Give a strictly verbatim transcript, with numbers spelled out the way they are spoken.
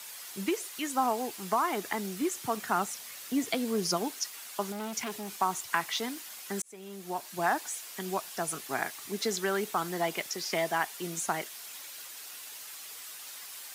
This is the whole vibe, and this podcast is a result of me taking fast action and seeing what works and what doesn't work, which is really fun that I get to share that insight